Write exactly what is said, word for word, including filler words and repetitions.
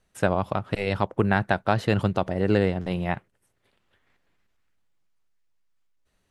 แต่ว่าโอเคขอบคุณนะแต่ก็เชิญคนต่อไปได้เลยอะไรเงี้ย